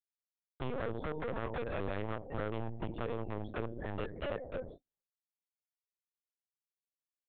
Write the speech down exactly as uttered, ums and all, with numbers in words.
We also promoted a line of learning featuring himself and his characters.